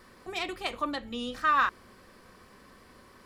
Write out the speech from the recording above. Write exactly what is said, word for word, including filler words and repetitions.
มี educate คนแบบนี้ค่ะ